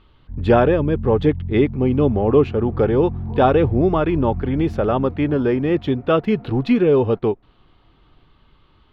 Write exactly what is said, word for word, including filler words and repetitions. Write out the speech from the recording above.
જ્યારે અમે પ્રોજેક્ટ એક મહિનો મોડો શરૂ કર્યો ત્યારે હું મારી નોકરીની સલામતીને લઈને ચિંતાથી ધ્રુજી રહ્યો હતો.